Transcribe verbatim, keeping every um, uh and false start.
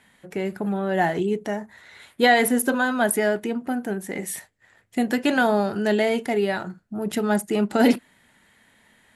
quede como doradita. Y a veces toma demasiado tiempo, entonces siento que no, no le dedicaría mucho más tiempo del